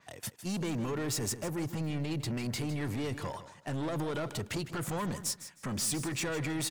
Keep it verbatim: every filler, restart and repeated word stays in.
eBay Motors has everything you need to maintain your vehicle and level it up to peak performance, from superchargers,